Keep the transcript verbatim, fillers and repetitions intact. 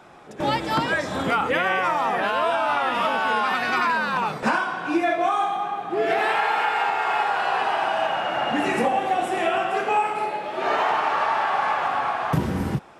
Ja! Ja! Habt ihr Bock? Ja! Wie sieht's bei euch aus hier? Habt ihr Bock?